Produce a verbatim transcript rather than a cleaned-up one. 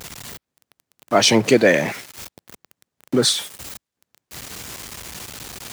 عشان كده يعني. بس